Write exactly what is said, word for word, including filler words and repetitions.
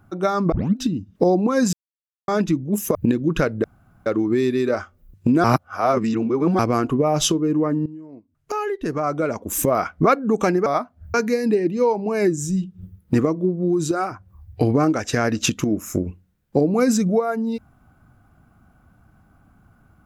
agamba nti omwezi nti gufa ne gutadda lubeerera na habirumbwe abantu baasoberwa nnyo baali tebaagala kufa badduka ne bagenda eri omwezi ne bagubuuza oba nga kyali kituufu omwezi gwanyi